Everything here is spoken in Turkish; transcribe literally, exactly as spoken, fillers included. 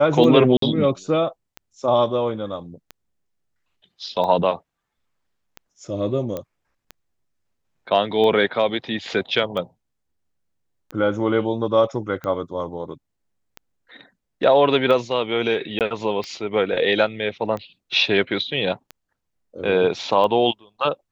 Casual Kolları mu bozuldu. yoksa sahada oynanan mı? Sahada. Sahada mı? Kanka o rekabeti hissedeceğim ben. Plaj voleybolunda daha çok rekabet var bu arada. Ya orada biraz daha böyle yaz havası, böyle eğlenmeye falan şey yapıyorsun ya. Evet. E, sahada olduğunda